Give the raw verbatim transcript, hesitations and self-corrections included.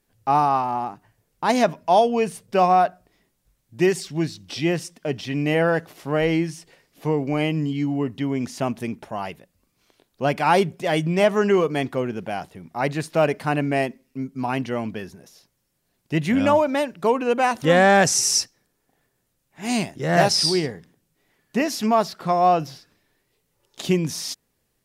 Uh, I have always thought this was just a generic phrase for when you were doing something private. Like, I, I never knew it meant go to the bathroom. I just thought it kind of meant mind your own business. Did you yeah. know it meant go to the bathroom? Yes. Man, yes. That's weird. This must cause cons-